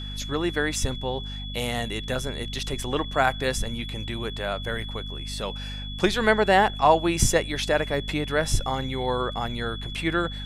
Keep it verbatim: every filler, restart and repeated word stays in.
It's really very simple, and it doesn't it just takes a little practice, and you can do it uh, very quickly. So please remember that. Always set your static I P address on your on your computer